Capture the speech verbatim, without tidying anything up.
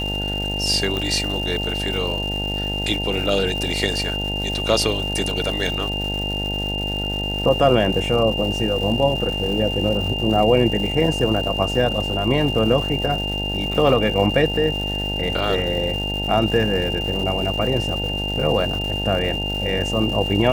segurísimo que prefiero ir por el lado de la inteligencia. Y en tu caso entiendo que también, ¿no? Totalmente, yo coincido con vos, preferiría tener una buena inteligencia, una capacidad de razonamiento, lógica y todo lo que compete este, claro. antes de, de tener una buena apariencia. Pero, pero bueno, está bien, eh, son opiniones.